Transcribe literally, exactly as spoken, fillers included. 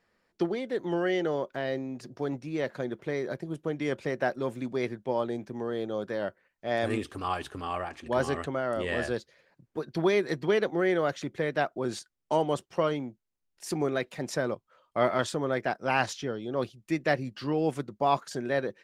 the way that Moreno and Buendia kind of played, I think it was Buendia played that lovely weighted ball into Moreno there. Um, I think it was Kamara, it was Kamara actually. Was Kamara. it Kamara? Yeah. Was it? But the way the way that Moreno actually played that was almost prime someone like Cancelo or, or someone like that last year. You know, he did that. He drove at the box and let it